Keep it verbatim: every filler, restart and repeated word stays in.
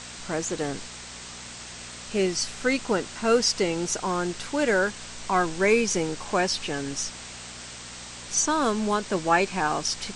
president. His frequent postings on Twitter are raising questions. Some want the White House to